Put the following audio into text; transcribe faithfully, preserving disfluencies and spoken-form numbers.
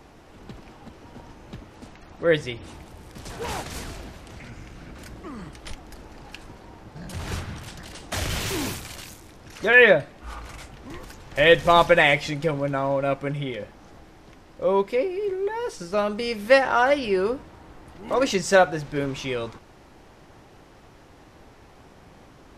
Where is he? Yeah! Head popping action going on up in here. Okay, last zombie, where are you? Probably should set up this boom shield.